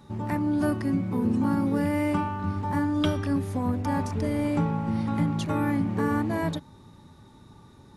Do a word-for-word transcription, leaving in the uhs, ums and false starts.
I'm looking on my way, I'm looking for that day and trying another